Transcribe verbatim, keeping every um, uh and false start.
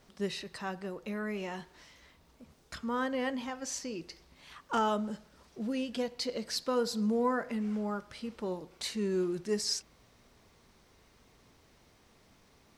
the Chicago area. Come on in, have a seat. Um, we get to expose more and more people to this